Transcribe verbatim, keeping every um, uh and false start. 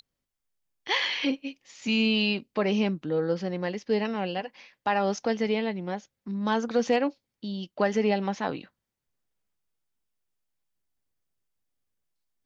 Si, por ejemplo, los animales pudieran hablar, para vos, ¿cuál sería el animal más grosero y cuál sería el más sabio?